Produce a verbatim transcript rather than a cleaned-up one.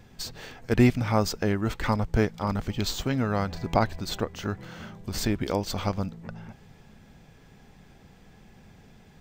It even has a roof canopy, and if we just swing around to the back of the structure, we'll see we also have an